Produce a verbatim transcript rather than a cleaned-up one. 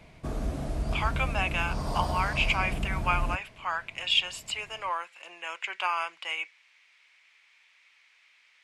Park Omega, a large drive-through wildlife park, is just to the north in Notre Dame de